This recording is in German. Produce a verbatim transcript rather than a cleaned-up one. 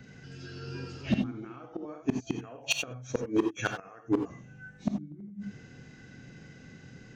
Managua ist die Hauptstadt von Nicaragua.